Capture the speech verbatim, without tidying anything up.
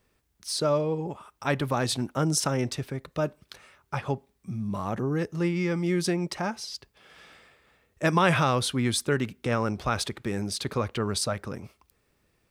So I devised an unscientific, but I hope moderately amusing test. At my house, we use thirty-gallon plastic bins to collect our recycling.